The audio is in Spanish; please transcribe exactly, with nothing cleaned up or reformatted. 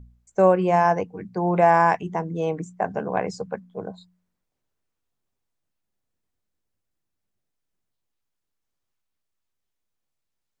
historia, de cultura y también visitando lugares súper chulos.